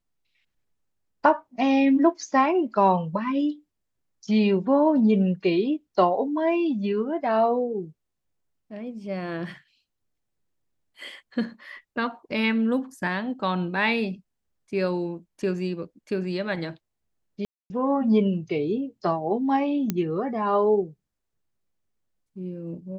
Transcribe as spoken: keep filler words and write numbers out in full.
Tóc em lúc sáng còn bay, chiều vô nhìn kỹ tổ mây giữa đầu. Đấy già. Tóc em lúc sáng còn bay, chiều chiều gì bạ- chiều gì ấy bà nhỉ? Vô nhìn kỹ tổ mây giữa đầu. Chiều